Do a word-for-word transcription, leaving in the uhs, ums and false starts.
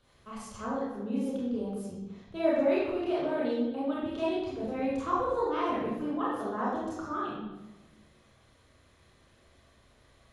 has talent for music and dancing. They are very quick at learning and would be getting to the very top of the ladder if we once allowed them to climb.